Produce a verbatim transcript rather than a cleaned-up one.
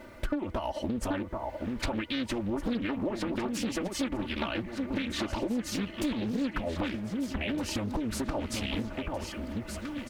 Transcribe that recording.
特大洪灾成为一九五一年我省有气象记录以来历史同级第一高位，影响公司告急。